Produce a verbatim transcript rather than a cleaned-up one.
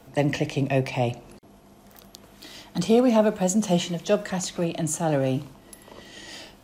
then clicking OK. And here we have a presentation of job category and salary.